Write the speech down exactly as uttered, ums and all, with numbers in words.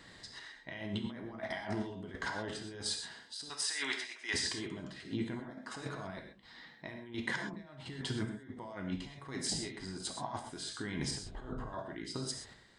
And you might want to add a little bit of color to this. So let's say we take the escapement. You can right click on it. And when you come down here to the very bottom, you can't quite see it because it's off the screen. It says part properties. Let's